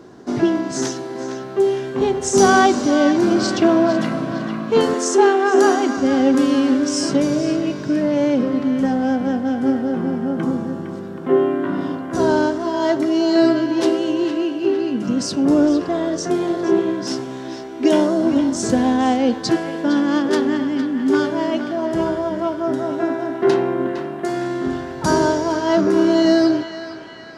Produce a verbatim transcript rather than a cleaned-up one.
peace. Inside there is joy. Inside there is sacred love. I will leave this world as it is, go inside to find my God. I will